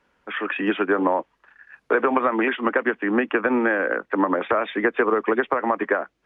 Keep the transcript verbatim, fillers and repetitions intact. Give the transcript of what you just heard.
Θα σου εξηγήσω τι εννοώ. Πρέπει όμως να μιλήσουμε κάποια στιγμή και δεν είναι θέμα με εσάς για τις ευρωεκλογές πραγματικά.